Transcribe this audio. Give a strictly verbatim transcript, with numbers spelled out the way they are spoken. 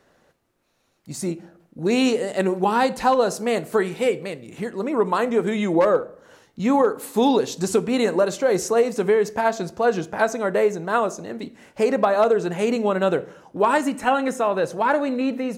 You see, we, and why tell us, man, for, hey, man, here, let me remind you of who you were. You were foolish, disobedient, led astray, slaves to various passions, pleasures, passing our days in malice and envy, hated by others and hating one another. Why is he telling us all this? Why do we need these